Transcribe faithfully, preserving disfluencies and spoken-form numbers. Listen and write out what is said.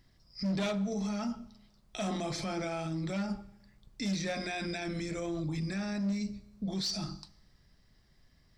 ndaguha amafaranga ijana na mirongo inani gusa.